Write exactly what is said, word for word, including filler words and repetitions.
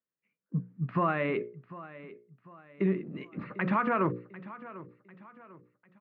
But but but I talked about a I talked about a I talked about a